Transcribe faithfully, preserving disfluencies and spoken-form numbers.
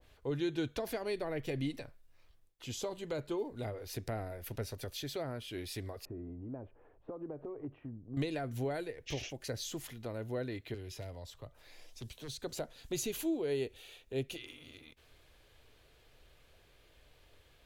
Au lieu de t'enfermer dans la cabine, tu sors du bateau. Là, c'est pas, faut pas sortir de chez soi. Hein, c'est, c'est une image. Tu sors du bateau et tu mets la voile pour, pour que ça souffle dans la voile et que ça avance, quoi. C'est plutôt c'est comme ça. Mais c'est fou. Et, et, et,